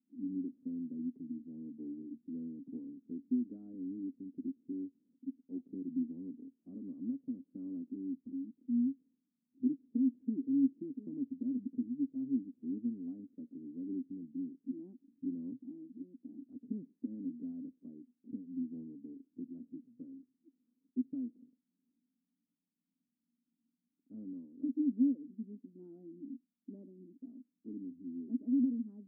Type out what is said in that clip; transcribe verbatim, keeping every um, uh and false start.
you need a friend that you can be vulnerable with. It's very important. So if you're a guy and you're listening to this shit, it's okay to be vulnerable. I don't know. I'm not trying to sound like, oh, preachy, but it's so true. And you feel so much better because you're just out here just living life like a regular human being. Yep. You know? I agree with that. I can't stand a guy that's like, can't be vulnerable with like his friends. It's like, I don't know. Like, he would. He just is not letting him. Letting himself. What do you mean he would? Like, everybody has